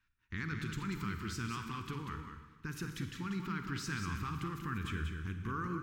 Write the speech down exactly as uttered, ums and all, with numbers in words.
And up to twenty-five percent off outdoor. That's up to twenty-five percent off outdoor furniture at Burrow